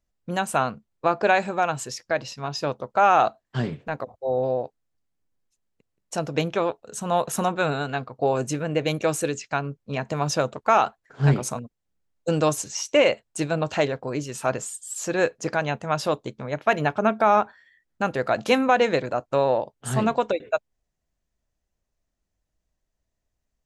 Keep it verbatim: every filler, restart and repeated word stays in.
皆さんワークライフバランスしっかりしましょうとか、はい。なんかこう、ちゃんと勉強、その、その分、なんかこう、自分で勉強する時間にやってましょうとか、はい。なんかその、運動して自分の体力を維持されする時間にやってましょうって言っても、やっぱりなかなか、なんというか、現場レベルだと、そんなはい。こと言った